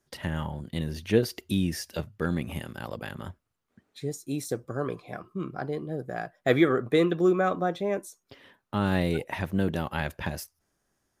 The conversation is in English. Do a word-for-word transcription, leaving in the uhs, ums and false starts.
town and is just east of Birmingham, Alabama. Just east of Birmingham. Hmm, I didn't know that. Have you ever been to Blue Mountain by chance? I have no doubt I have passed